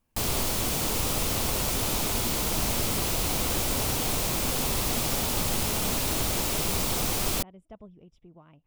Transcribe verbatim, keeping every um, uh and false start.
That is W H B Y.